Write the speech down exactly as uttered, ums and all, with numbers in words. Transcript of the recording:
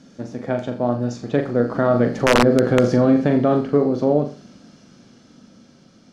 Just to catch up on this particular Crown Victoria, because the only thing done to it was old.